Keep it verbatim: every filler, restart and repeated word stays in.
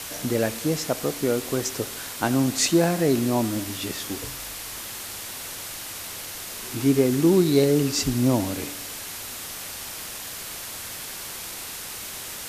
della Chiesa proprio è questo, annunziare il nome di Gesù. Dire Lui è il Signore.